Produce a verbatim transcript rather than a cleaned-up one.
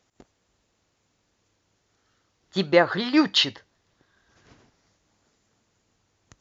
тебя глючит